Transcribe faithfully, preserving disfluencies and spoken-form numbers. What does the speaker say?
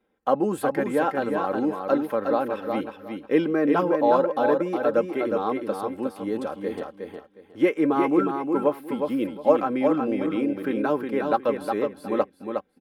ابو زکریا المعروف الفرا نحوی علم نحو اور عربی ادب کے امام تصور کیے جاتے ہیں۔ یہ امام الموفیین اور امیر المومنین فی النحو کے لقب سے ملقب